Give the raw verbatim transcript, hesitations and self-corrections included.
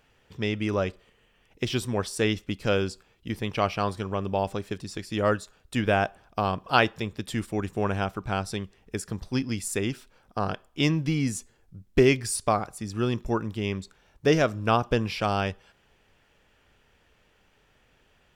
maybe like it's just more safe because you think Josh Allen's going to run the ball for like fifty, sixty yards, do that. Um, I think the two forty-four and a half for passing is completely safe. Uh, in these big spots, these really important games, they have not been shy.